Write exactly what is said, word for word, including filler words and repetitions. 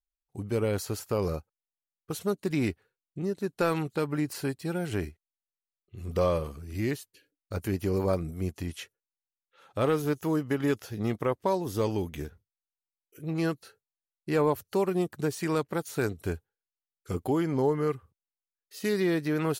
убирая со стола. «Посмотри, нет ли там таблицы тиражей?» «Да, есть», — ответил Иван Дмитрич. «А разве твой билет не пропал в залоге?» «Нет, я во вторник носила проценты». «Какой номер?» «Серия девяносто